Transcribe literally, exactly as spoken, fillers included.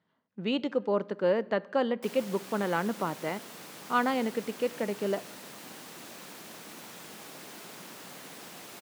வீட்டுக்கு போறதுக்கு தட்கல்ல ticket book பண்ணலான்னு பார்த்தேன். ஆனா எனக்கு டிக்கெட் கிடைக்கல.